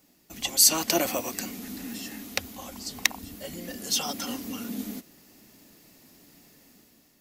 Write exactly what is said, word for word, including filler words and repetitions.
Abicim sağ tarafa bakın. Abicim elime sağ taraf var.